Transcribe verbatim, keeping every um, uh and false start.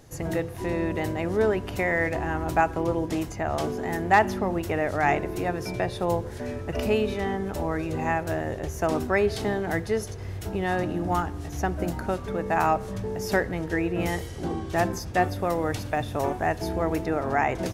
And good food, and they really cared um, about the little details, and that's where we get it right. If you have a special occasion, or you have a, a celebration, or just, you know, you want something cooked without a certain ingredient, that's that's where we're special. That's where we do it right.